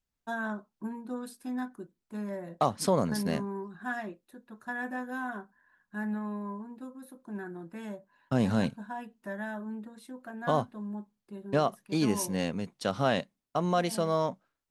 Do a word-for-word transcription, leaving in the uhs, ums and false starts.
は運動してなくって、あ、そうなんであすね。の、はい、ちょっと体が、あの、運動不足なので、大はいはい。学入ったら運動しようかなあ、と思ってるいや、んですけいいですど、ね。めっちゃ、はい。あんまりそええ、の、